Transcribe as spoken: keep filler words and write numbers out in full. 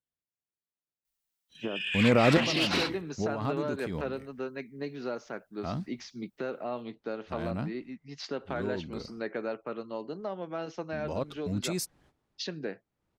Ya उन्हें राजा bir şey बनाना है söyleyeyim mi? वो Sen वहां de भी var दुखी ya होंगे paranı da ne, ne güzel saklıyorsun. हाँ X miktar, A miktar है ना falan diye. Hiç de लोग paylaşmıyorsun ne kadar paran olduğunu ama ben sana बहुत yardımcı olacağım. ऊंची Şimdi